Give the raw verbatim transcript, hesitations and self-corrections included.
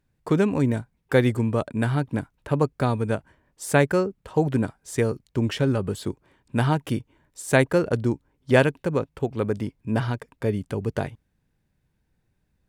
ꯈꯨꯗꯝ ꯑꯣꯏꯅ, ꯀꯔꯤꯒꯨꯝꯕ ꯅꯍꯥꯛꯅ ꯊꯕꯛ ꯀꯥꯕꯗ ꯁꯥꯏꯀꯜ ꯊꯧꯗꯨꯅ ꯁꯦꯜ ꯇꯨꯡꯁꯜꯂꯕꯁꯨ ꯅꯍꯥꯛꯀꯤ ꯁꯥꯏꯀꯜ ꯑꯗꯨ ꯌꯥꯔꯛꯇꯕ ꯊꯣꯛꯂꯕꯗꯤ ꯅꯍꯥꯛ ꯀꯔꯤ ꯇꯧꯕ ꯇꯥꯏ?